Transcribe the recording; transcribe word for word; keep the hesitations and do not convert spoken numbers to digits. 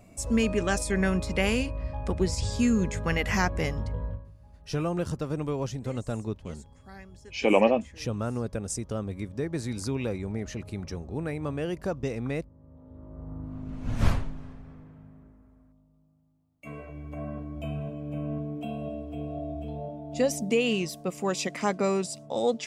It's maybe lesser known today, but was huge when it happened. שלום לכתבנו בוושינגטון נתן גוטמן. שלום נתן. שמענו את הנשיא טראמפ מגיב די בזלזול לאיומים של קים ג'ונג און. האם אמריקה באמת Just days before Chicago's ultra